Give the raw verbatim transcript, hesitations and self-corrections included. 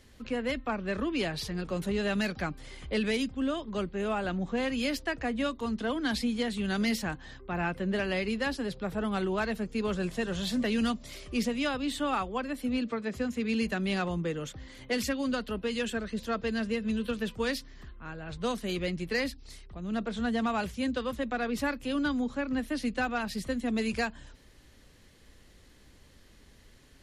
de Parderrubias, en el concello de Amerca. El vehículo golpeó a la mujer y esta cayó contra unas sillas y una mesa. Para atender a la herida se desplazaron al lugar efectivos del cero sesenta y uno y se dio aviso a Guardia Civil, Protección Civil y también a bomberos. El segundo atropello se registró apenas diez minutos después, a las doce y veintitrés, cuando una persona llamaba al ciento doce para avisar que una mujer necesitaba asistencia médica